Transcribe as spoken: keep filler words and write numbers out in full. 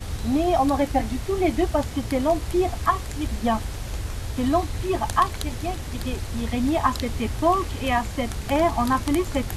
Mais on aurait perdu tous les deux parce que c'est l'Empire assyrien. C'est l'Empire assyrien qui, qui régnait à cette époque et à cette ère. On appelait cette